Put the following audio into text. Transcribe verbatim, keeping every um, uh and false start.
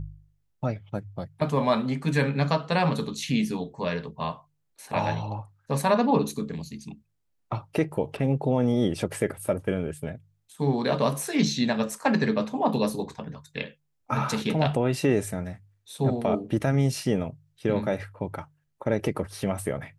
はいはいはい。あとはまあ肉じゃなかったら、まあちょっとチーズを加えるとか、サラダに。あサラダボウルを作ってます、いつも。あ。あ、結構健康にいい食生活されてるんですね。そう。で、あと暑いし、なんか疲れてるからトマトがすごく食べたくて。めっちゃああ、トマト冷えた。美味しいですよね。やっぱそビタミン C の疲う。う労回ん。復効果。これ結構効きますよね。